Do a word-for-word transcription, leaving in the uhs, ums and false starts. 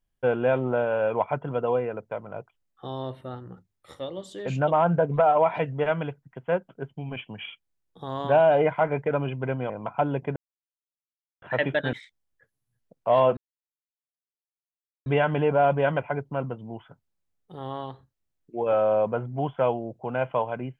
اللي هي ال- الواحات البدويه اللي بتعمل اكل. اه فاهمك، خلاص انما قشطة. عندك بقى واحد بيعمل افتكاسات اسمه مشمش. اه ده ايه حاجه كده مش بريميوم، محل كده احب خفيف انا. منه. اه. بيعمل ايه بقى؟ بيعمل حاجه اسمها البسبوسه، اه وبسبوسه وكنافه وهريسه